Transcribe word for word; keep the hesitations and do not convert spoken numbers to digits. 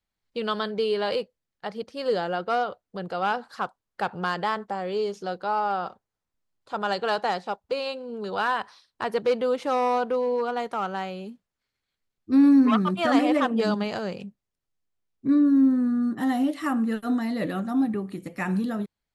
อยู่นอร์มันดีแล้วอีกอาทิตย์ที่เหลือแล้วก็เหมือนกับว่าขับกลับมาด้านปารีสแล้วก็ทำอะไรก็แล้วแต่ช้อปปิ้งหรือว่าอาจจะไปดูโชว์ดูอะไรต่ออะไรอืมว่าเขามีอะไรให้ก็ไม่เร็วทำเยอะไหมเอ่ยอืมอะไรให้ทำเยอะไหมเดี๋ยวเราต้องมาดูกิจกรรมที่เรา